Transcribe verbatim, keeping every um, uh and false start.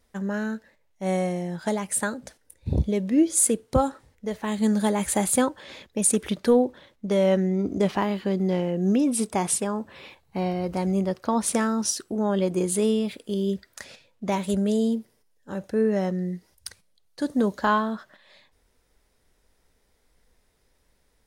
vraiment euh, relaxante. Le but, c'est pas de faire une relaxation, mais c'est plutôt de, de faire une méditation, euh, d'amener notre conscience où on le désire et d'arrimer un peu euh, tous nos corps